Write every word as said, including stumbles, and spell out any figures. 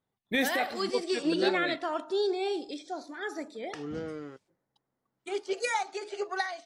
o'zingizga niginani torting, ey, eshitasiz aka? Kechiga, kechiga bular